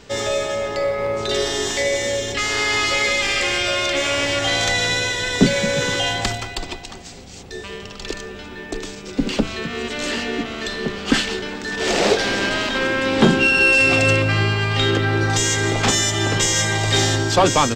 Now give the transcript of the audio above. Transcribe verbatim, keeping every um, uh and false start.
Soltanto